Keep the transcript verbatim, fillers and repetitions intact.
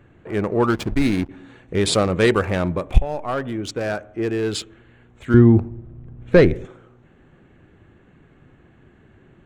in order to be a son of Abraham. But Paul argues that it is through faith.